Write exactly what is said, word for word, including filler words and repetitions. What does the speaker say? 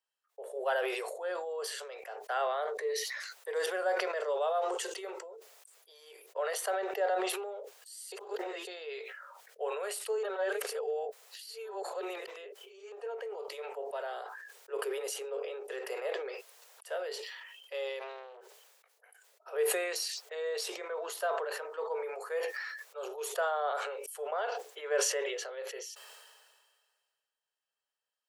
o jugar a videojuegos, eso me encantaba antes, pero es verdad que me robaba mucho tiempo y honestamente ahora mismo sí me dije o no estoy en la R X o sigo jugando y no tengo tiempo para lo que viene siendo entretenerme, ¿sabes? Eh, a veces eh, sí que me gusta, por ejemplo, con mi mujer nos gusta fumar y ver series a veces.